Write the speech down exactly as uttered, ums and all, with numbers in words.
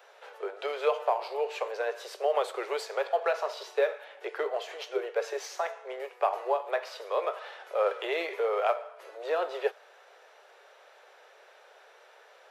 deux heures par jour sur mes investissements. Moi, ce que je veux, c'est mettre en place un système et que ensuite je dois y passer cinq minutes par mois maximum euh, et euh, à bien diversifier.